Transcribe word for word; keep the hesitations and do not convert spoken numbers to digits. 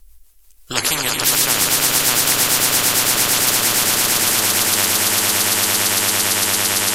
Looking at the phone.